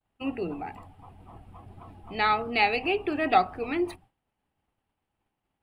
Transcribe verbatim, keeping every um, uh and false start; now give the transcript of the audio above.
toolbar. Now navigate to the Documents